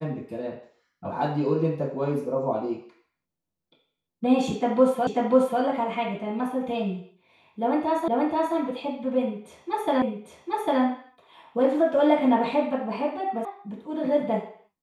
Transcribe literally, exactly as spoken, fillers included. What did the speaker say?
بالكلام، أو حد يقول لي أنت كويس برافو عليك. ماشي، طب بُص طب بُص هاقول لك على حاجة، طب مثل تاني، لو أنت مثلًا لو أنت مثلًا بتحب بنت مثلًا بنت مثلًا وهي تفضل تقول لك أنا باحبك، باحبك بس بتقول غير ده.